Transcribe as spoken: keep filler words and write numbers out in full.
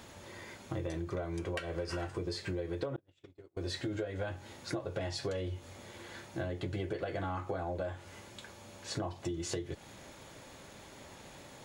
I then ground whatever's left with a screwdriver. Don't initially do it with a screwdriver, it's not the best way. Uh, it could be a bit like an arc welder, it's not the safest.